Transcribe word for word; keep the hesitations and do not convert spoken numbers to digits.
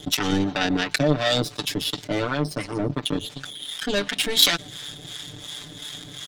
joined by my co-host, Patricia Taylor. Say hello, Patricia. Hello, Patricia.